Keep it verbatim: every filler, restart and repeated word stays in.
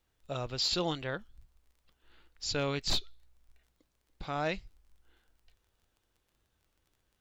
of a cylinder. So it's pi